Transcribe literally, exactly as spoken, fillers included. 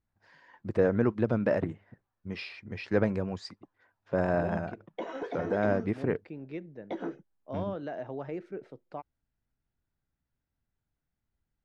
بتعمله بلبن بقري، مش مش لبن جاموسي. ف ممكن. فده بيفرق. ممكن جدا. مم. اه لا، هو هيفرق في الطعم.